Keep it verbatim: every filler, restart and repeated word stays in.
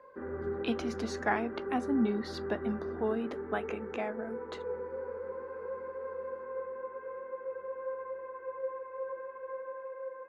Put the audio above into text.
It is described as a noose but employed like a garrote.